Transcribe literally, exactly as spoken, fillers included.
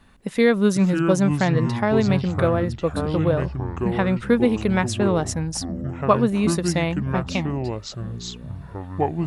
The fear of losing his bosom friend entirely made him go at his books with a will, and having proved that he could master the lessons, what was the use of saying, I can't?